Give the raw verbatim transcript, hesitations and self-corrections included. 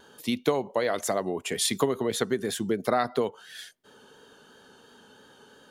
Tito poi alza la voce, siccome come sapete è subentrato